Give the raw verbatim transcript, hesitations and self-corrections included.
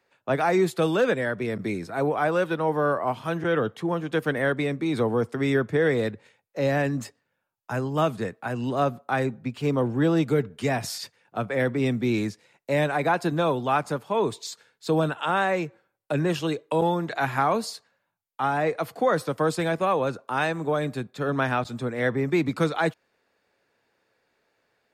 Like, I used to live in Airbnbs. I, I lived in over one hundred or two hundred different Airbnbs over a three-year period, and I loved it. I loved, I became a really good guest of Airbnbs, and I got to know lots of hosts. So when I initially owned a house, I, of course, the first thing I thought was, I'm going to turn my house into an Airbnb, because I